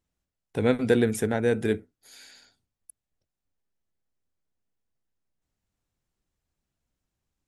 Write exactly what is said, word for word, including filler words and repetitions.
تمام، ده اللي بنسميه عندنا الدريب.